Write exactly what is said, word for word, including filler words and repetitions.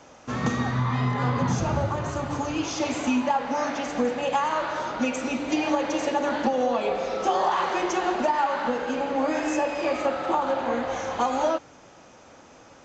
I'm in trouble, I'm so cliche. See that word just wears me out. Makes me feel like just another boy to laugh and joke about. But even worse, I can't stop calling her. I love